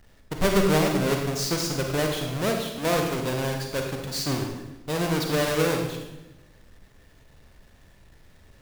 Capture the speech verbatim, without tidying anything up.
The public library consists of a collection much larger than I expected to see, and it is well arranged.